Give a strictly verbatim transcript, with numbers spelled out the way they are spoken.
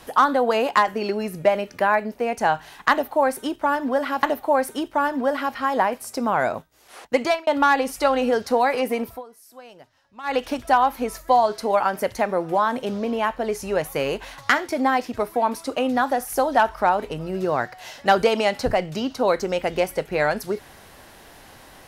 underway at the Louise Bennett Garden Theatre, and of course E-Prime will have and of course E-Prime will have highlights tomorrow. The Damian Marley Stony Hill Tour is in full swing. Marley kicked off his fall tour on September first in Minneapolis, U S A, and tonight he performs to another sold-out crowd in New York. Now Damian took a detour to make a guest appearance with